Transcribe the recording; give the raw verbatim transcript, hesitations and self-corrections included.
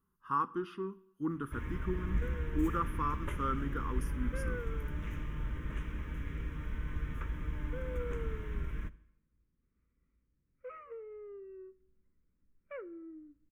Haarbüschel, runde Verdickungen oder fadenförmige Auswüchse.